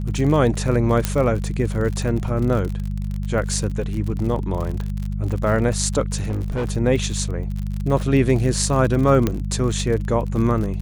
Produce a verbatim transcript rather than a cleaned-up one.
"Would you mind telling my fellow to give her a ten-pound note?" Jack said that he would not mind, and the Baroness stuck to him pertinaciously, not leaving his side a moment till she had got the money.